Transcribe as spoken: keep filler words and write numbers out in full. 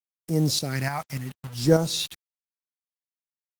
inside out, and it just